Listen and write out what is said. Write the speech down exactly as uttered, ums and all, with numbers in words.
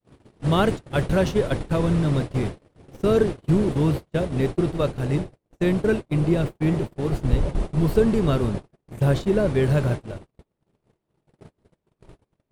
मार्च अठराशे अठ्ठावन्न मध्ये सर ह्यू रोजच्या नेतृत्वाखालील सेंट्रल इंडिया फील्ड फोर्सने मुसंडी मारून झाशीला वेढा घातला.